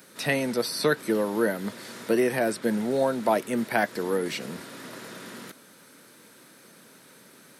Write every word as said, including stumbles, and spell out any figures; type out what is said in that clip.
contains a circular rim, but it has been worn by impact erosion.